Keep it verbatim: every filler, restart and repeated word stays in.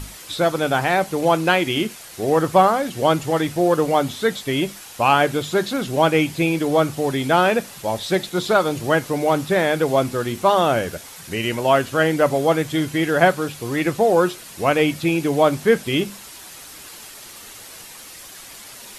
Seven and a half to one ninety. Four to fives, one twenty-four to one sixty. Five to sixes, one eighteen to one forty-nine, while six to sevens went from one ten to one thirty-five. Medium and large frame double one and two feeder heifers, three to fours, one eighteen to one fifty.